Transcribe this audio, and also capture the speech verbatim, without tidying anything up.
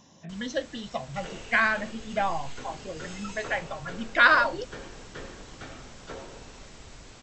อันนี้ไม่ใช่ปีสองพันสิบเก้านะพี่อีดอกขอสวยวันนี้ไปแต่งสองพันสิบเก้า